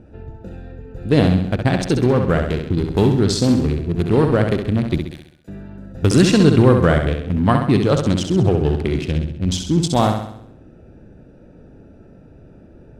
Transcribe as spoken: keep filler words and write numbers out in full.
Then, attach the door bracket to the closure assembly with the door bracket connected. Position the door bracket and mark the adjustment screw hole location and screw slot